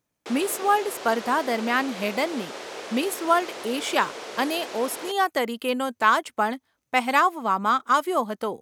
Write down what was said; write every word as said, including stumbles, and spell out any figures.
Miss world સ્પર્ધા દરમિયાન હેડનને miss world Asia અને ઓસનિયા તરીકેનો તાજ પણ પહેરાવવામાં આવ્યો હતો.